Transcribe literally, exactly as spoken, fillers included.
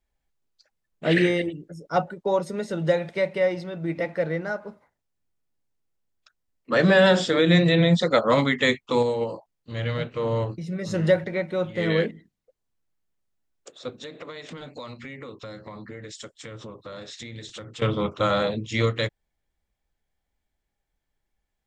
अ, ये आपके कोर्स में सब्जेक्ट क्या क्या है? इसमें बीटेक कर रहे हैं ना आप? भाई मैं सिविल इंजीनियरिंग से कर रहा हूँ बीटेक तो मेरे में तो इसमें हम्म, सब्जेक्ट क्या क्या होते हैं ये भाई? सब्जेक्ट भाई इसमें कंक्रीट होता है, कंक्रीट स्ट्रक्चर्स होता है, स्टील स्ट्रक्चर्स होता है, जियो